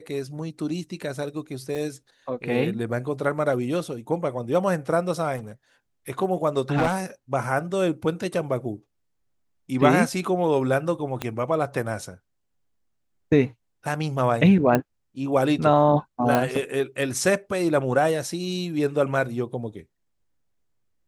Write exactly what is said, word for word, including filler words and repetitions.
que es muy turística, es algo que ustedes eh, Ok. les va a encontrar maravilloso. Y compa, cuando íbamos entrando a esa vaina, es como cuando tú Ajá. vas bajando el puente de Chambacú y vas Sí, así como doblando como quien va para las tenazas. sí. La misma Es vaina, igual. igualito. No, La- jodas. el, el- el césped y la muralla así viendo al mar, y yo como que,